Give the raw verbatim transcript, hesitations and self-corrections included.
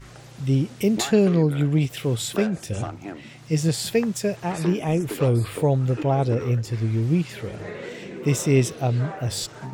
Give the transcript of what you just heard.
The internal urethral sphincter is a sphincter at the outflow from the bladder into the urethra. This is um, a